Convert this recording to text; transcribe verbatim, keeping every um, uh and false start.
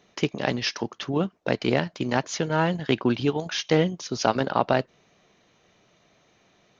benötigen eine Struktur, bei der die nationalen Regulierungsstellen zusammenarbeiten.